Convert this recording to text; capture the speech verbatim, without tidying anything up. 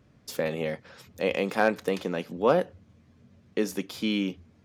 fan here, and, and kind of thinking like, what is the key